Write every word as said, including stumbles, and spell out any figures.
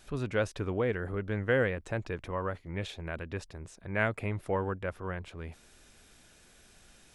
This was addressed to the waiter, who had been very attentive to our recognition at a distance, and now came forward deferentially.